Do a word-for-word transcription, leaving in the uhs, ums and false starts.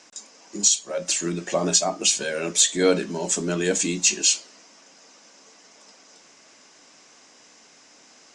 and spread through the planet's atmosphere and obscured its more familiar features.